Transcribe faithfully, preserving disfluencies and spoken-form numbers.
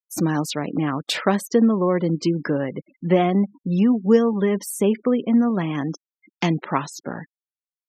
smiles right now. Trust in the Lord and do good. Then you will live safely in the land and prosper.